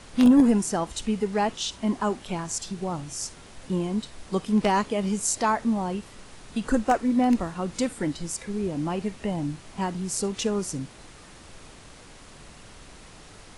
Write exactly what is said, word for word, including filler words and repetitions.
He knew himself to be the wretch and outcast he was, and, looking back at his start in life, he could but remember how different his career might have been had he so chosen.